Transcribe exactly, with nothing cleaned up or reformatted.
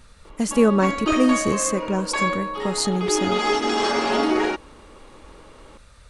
"As the Almighty pleases," said Glastonbury, crossing himself.